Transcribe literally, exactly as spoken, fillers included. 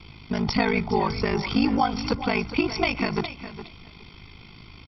And Terry Gore says he wants to play peacemaker, but